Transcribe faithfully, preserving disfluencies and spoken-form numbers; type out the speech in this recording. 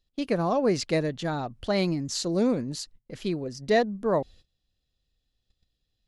He could always get a job playing in saloons if he was dead broke.